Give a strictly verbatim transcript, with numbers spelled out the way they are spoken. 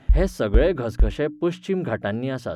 हे सगळे घसघशे पश्चीम घाटांनी आसात.